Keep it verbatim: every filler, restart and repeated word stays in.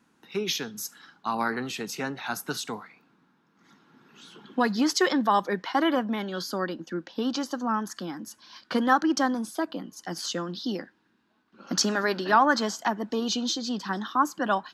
patience, our 人学谦 has the story. What used to involve repetitive manual sorting through pages of long scans could now be done in seconds, as shown here. A team of radiologists at the Beijing Shijitan Hospital